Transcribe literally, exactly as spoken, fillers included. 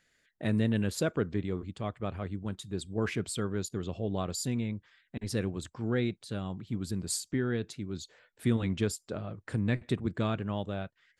And then in a separate video, he talked about how he went to this worship service. There was a whole lot of singing, and he said it was great. Um, he was in the spirit. He was feeling just uh, connected with God and all that.